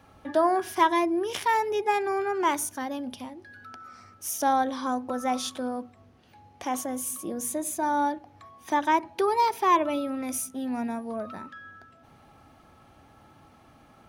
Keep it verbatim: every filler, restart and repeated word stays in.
مردم فقط میخندیدن و اونو مسخره میکردن. سالها گذشت و پس از سی و سه سال فقط دو نفر به یونس ایمان آوردن.